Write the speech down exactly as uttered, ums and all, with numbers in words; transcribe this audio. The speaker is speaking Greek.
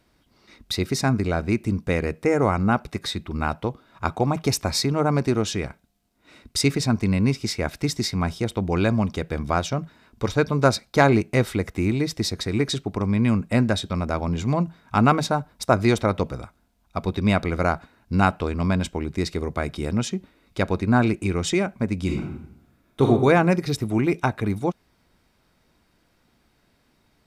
Ψήφισαν δηλαδή την περαιτέρω ανάπτυξη του ΝΑΤΟ ακόμα και στα σύνορα με τη Ρωσία. Ψήφισαν την ενίσχυση αυτής της συμμαχίας των πολέμων και επεμβάσεων, προσθέτοντας κι άλλη έφλεκτη ύλη στις εξελίξεις που προμηνύουν ένταση των ανταγωνισμών ανάμεσα στα δύο στρατόπεδα. Από τη μία πλευρά ΝΑΤΟ, Ηνωμένες Πολιτείες και Ευρωπαϊκή Ένωση, και από την άλλη η Ρωσία με την Κίνα. Το ΚΚΕ ανέδειξε στη Βουλή ακριβώς